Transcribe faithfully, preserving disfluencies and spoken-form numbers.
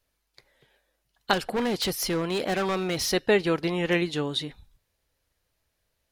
Alcune eccezioni erano ammesse per gli ordini religiosi.